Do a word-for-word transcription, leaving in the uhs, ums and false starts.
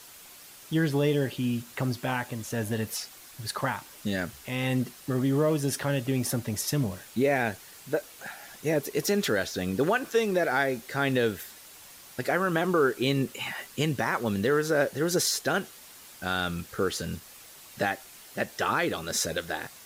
years later, he comes back and says that it's it was crap. Yeah. And Ruby Rose is kind of doing something similar. Yeah. The, yeah, it's it's interesting. The one thing that I kind of like, I remember in in Batwoman, there was a there was a stunt um, person that that died on the set of that.